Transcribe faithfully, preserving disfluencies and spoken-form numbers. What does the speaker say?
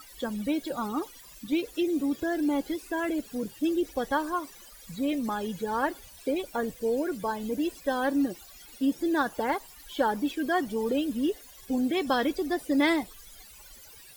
चंबे च आं जे हिंदू धर्मै च साढ़े पुरखें गी पता हा जे माइजार ते अल्पोर बाइनरी स्टार न, इस नातै शादीशुदा जोड़ें गी उं'दे बारे च दस्सना ऐ।